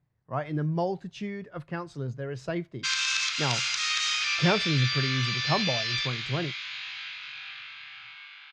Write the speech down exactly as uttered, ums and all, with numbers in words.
right? In the multitude of counselors, there is safety. Now, counselors are pretty easy to come by in twenty twenty.